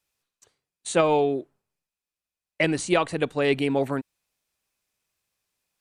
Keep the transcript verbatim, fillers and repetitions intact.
So, and the Seahawks had to play a game over in